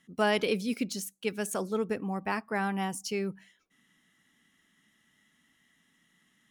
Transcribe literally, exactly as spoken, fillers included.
But if you could just give us a little bit more background as to